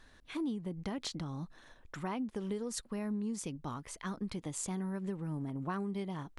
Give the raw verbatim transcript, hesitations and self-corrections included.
Henny the Dutch doll dragged the little square music box out into the center of the room and wound it up.